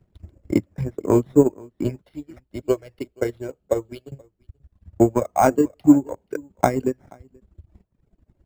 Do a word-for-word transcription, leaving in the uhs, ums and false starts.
It has also increased diplomatic pressure by winning over other two of the island's